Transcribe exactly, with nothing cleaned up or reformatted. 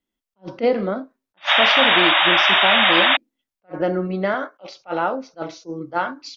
El terme es fa servir principalment per denominar els palaus dels soldans